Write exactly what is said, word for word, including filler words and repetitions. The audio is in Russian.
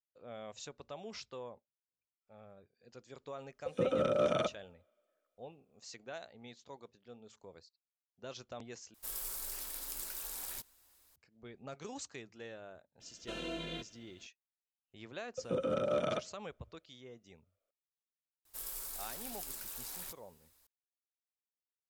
э, все потому, что э, этот виртуальный контейнер изначальный, он всегда имеет строго определенную скорость. Даже там, если как бы нагрузкой для системы эс ди эйч являются те же самые потоки и один. А они могут быть несинхронны.